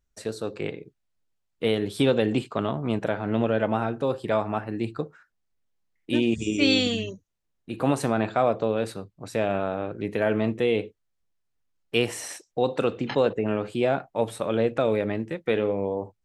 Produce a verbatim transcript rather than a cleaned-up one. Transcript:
gracioso que el giro del disco, ¿no? Mientras el número era más alto, girabas más el disco. Y, Sí, y cómo se manejaba todo eso. O sea, literalmente es otro tipo de tecnología obsoleta, obviamente, pero